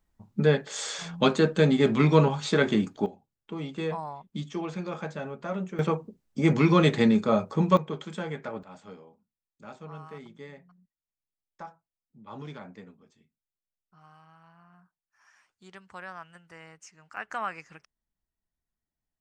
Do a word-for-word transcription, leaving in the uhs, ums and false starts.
근데 어. 어쨌든 이게 물건은 확실하게 있고 또 이게 어. 이쪽을 생각하지 않으면 다른 쪽에서 이게 물건이 되니까 금방 또 투자하겠다고 나서요. 아. 나서는데 이게 딱 마무리가 안 되는 거지. 아. 일은 버려 놨는데 지금 깔끔하게 그렇게